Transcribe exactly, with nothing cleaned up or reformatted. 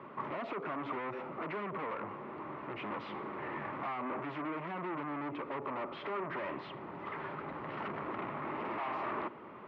Also comes with a drain puller. Mention this. Um, these are really handy when you need to open up storm drains.